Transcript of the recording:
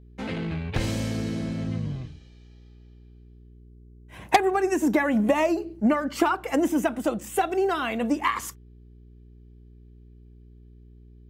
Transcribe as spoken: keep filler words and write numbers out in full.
Hey everybody, this is Gary Vaynerchuk, and this is episode seventy-nine of the Ask